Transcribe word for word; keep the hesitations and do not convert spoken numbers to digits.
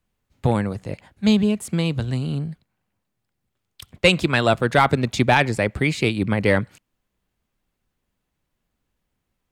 Born with it. Maybe it's Maybelline. Thank you, my love, for dropping the two badges. I appreciate you, my dear.